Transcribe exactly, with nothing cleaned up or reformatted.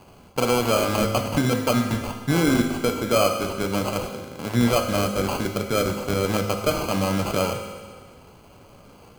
продолжаем активно там, ну и, кстати, да, то есть внезапно решили пропиарить мой подкаст с самого начала.